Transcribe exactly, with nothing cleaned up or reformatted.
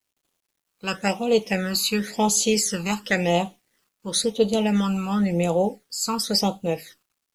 La parole est à Monsieur Francis Vercamer, pour soutenir l'amendement numéro cent soixante-neuf.